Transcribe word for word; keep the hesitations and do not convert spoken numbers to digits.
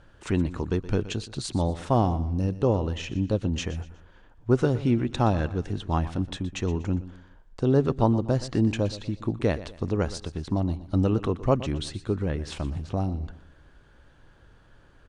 Free Nickleby purchased a small farm near Dawlish in Devonshire, whither he retired with his wife and two children, to live upon the best interest he could get for the rest of his money, and the little produce he could raise from his land.